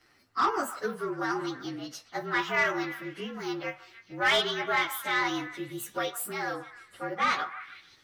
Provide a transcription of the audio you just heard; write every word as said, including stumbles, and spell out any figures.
almost overwhelming image of my heroine from Dreamlander riding a black stallion through this white snow toward a battle.